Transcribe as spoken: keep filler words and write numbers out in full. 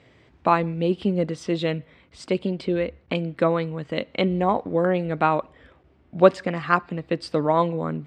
by making a decision, sticking to it, and going with it, and not worrying about what's going to happen if it's the wrong one,